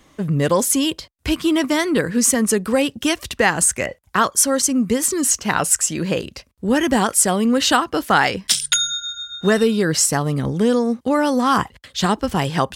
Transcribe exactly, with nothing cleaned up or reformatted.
Middle seat? Picking a vendor who sends a great gift basket? Outsourcing business tasks you hate? What about selling with Shopify? Whether you're selling a little or a lot, Shopify helps